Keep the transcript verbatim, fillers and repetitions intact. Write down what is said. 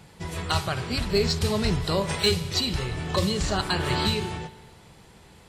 A partir de este momento, en Chile comienza a regir